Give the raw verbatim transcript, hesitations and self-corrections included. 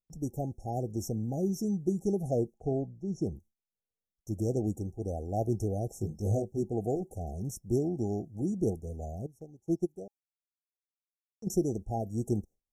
to become part of this amazing beacon of hope called Vision. Together we can put our love into action to help people of all kinds build or rebuild their lives on the truth of God. Consider the part you can